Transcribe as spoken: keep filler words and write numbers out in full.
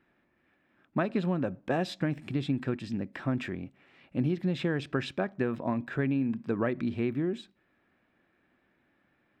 Mike is one of the best strength and conditioning coaches in the country, and he's going to share his perspective on creating the right behaviors,